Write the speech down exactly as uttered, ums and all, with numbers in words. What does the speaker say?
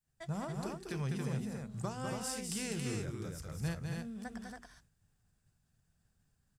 なんといっても以前バーイシゲームやったんですからね。なんかなんか